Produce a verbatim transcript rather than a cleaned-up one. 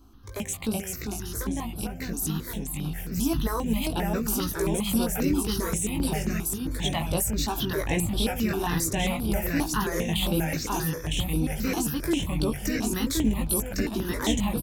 Exklusiv. Exklusiv. Wir glauben nicht an Luxus und nicht nur wenige. Stattdessen schaffen wir einen Premium-Lifestyle, der für alle erschwinglich ist. Wir entwickeln Produkte, die Menschen Produkte, die im Alltag